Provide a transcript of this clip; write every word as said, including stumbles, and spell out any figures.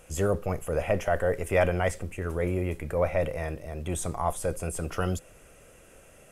Zero point for the head tracker. If you had a nice computer radio, you could go ahead and, and do some offsets and some trims.